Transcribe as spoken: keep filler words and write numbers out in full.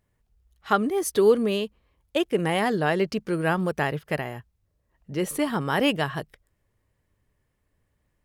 ہم نے اسٹور میں ایک نیا لائلٹی پروگرام متعارف کرایا جس سے ہمارے گاہک